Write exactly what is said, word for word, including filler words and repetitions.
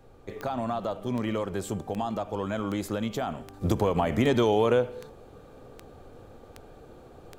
Canonada tunurilor de sub comanda colonelului Slănicianu. După mai bine de o oră,